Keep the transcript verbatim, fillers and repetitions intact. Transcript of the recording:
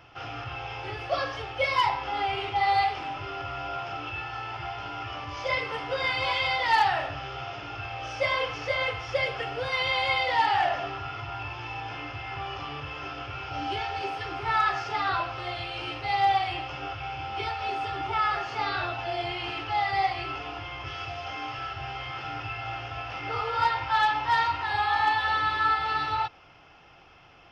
Just what you get, baby. Shake the glitter. Shake, shake, shake the glitter. Give me some cash out, baby. Give me some cash out, baby. Oh, oh, oh, oh.